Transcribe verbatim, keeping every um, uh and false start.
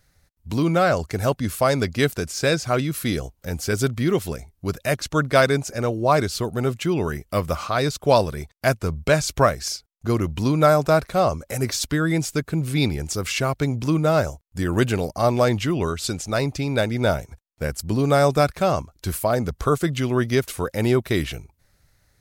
Blue Nile can help you find the gift that says how you feel and says it beautifully, with expert guidance and a wide assortment of jewelry of the highest quality at the best price. Go to Blue Nile dot com and experience the convenience of shopping Blue Nile, the original online jeweler since nineteen ninety-nine. That's Blue Nile dot com to find the perfect jewelry gift for any occasion.